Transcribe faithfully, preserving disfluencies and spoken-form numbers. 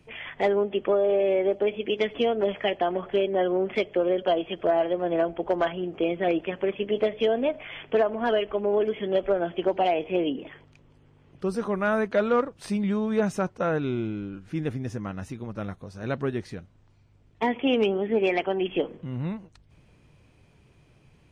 algún tipo de, de precipitación. No descartamos que en algún sector del país se pueda dar de manera un poco más intensa dichas precipitaciones, pero vamos a ver cómo evoluciona el pronóstico para ese día. Entonces, jornada de calor sin lluvias hasta el fin de fin de semana, así como están las cosas, es la proyección. Así mismo sería la condición. Uh-huh.